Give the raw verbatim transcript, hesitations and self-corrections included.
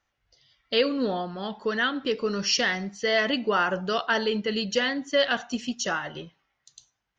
È un uomo con ampie conoscenze riguardo alle intelligenze artificiali.